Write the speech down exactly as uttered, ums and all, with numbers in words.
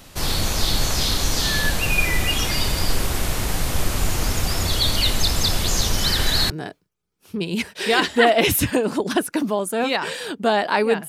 That me. Yeah. That it's less compulsive. Yeah. But I would yeah.